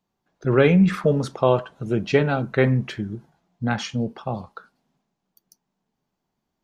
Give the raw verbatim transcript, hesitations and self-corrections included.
The range forms part of the Gena Gentu National Park.